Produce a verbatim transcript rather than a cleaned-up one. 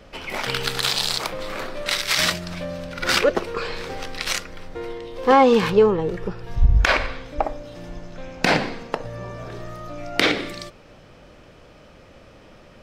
哎呀，又来一个。